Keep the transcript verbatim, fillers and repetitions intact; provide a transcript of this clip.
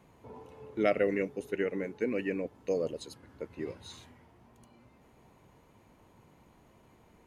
La reunión posteriormente no llenó todas las expectativas.